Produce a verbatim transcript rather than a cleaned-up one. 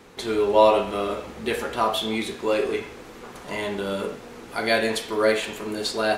to a lot of uh, different types of music lately, and uh, I got inspiration from this last